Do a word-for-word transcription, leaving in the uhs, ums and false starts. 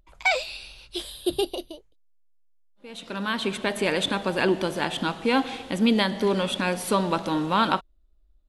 És akkor a másik speciális nap az elutazás napja. Ez minden turnusnál szombaton van.